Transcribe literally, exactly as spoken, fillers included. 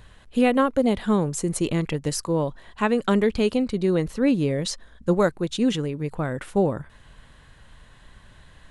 He had not been at home since he entered the school, having undertaken to do in three years the work which usually required four.